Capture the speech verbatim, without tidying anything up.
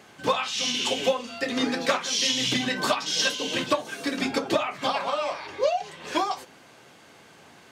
Bâche, au microphone, t'élimines le gars, des les billes, les trash, reste au pétant, que le big parle.